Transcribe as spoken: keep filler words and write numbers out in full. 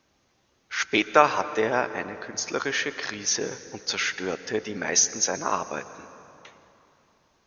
Später hatte er eine künstlerische Krise und zerstörte die meisten seiner Arbeiten.